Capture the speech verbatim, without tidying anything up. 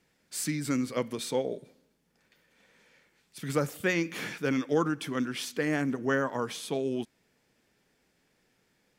seasons of the soul. It's because I think that in order to understand where our souls